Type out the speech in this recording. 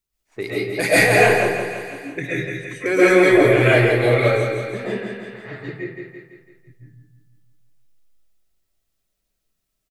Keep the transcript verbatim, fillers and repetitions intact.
Sí. Esa es muy buena, Carlos.